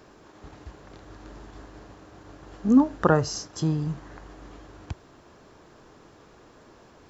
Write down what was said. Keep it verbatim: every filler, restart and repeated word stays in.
ну прости